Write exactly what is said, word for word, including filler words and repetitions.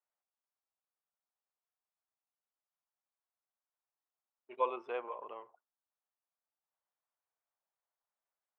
Die Rolle selber, oder?